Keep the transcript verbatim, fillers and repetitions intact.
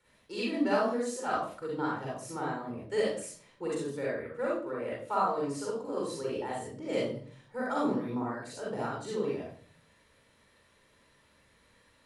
Even Belle herself could not help smiling at this, which was very appropriate, following so closely as it did her own remarks about Julia.